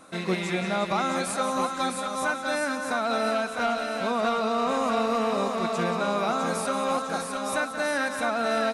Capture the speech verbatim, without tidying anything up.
कुछ नवासों का सदका था हो, कुछ नवासों का सदका